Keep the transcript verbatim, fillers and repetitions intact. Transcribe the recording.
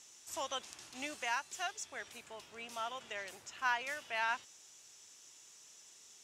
Sold new bathtubs where people remodeled their entire bath.